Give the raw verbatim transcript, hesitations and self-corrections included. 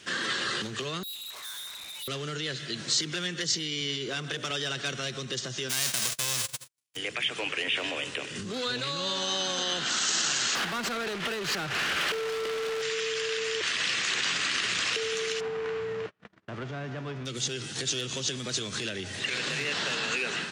Moncloa. Hola, buenos días. Simplemente si han preparado ya la carta de contestación a ETA, por favor. Le paso con prensa un momento. Bueno, vas a ver en prensa. La próxima vez llamo diciendo que soy, que soy el José que me pase con Hillary. Secretaría de Estado, dígame.